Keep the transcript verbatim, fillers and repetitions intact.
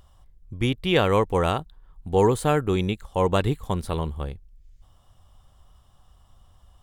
B T আৰৰ পৰা বড়োচাৰ দৈনিক সৰ্বাধিক সঞ্চালন হয়।